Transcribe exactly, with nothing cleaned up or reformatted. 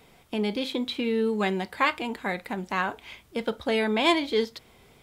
In addition to when the Kraken card comes out, if a player manages